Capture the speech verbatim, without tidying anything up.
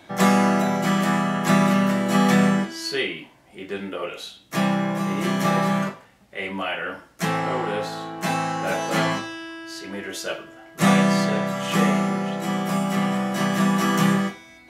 C, he didn't notice. E, A minor, notice, back down, C major seventh. Light set changed.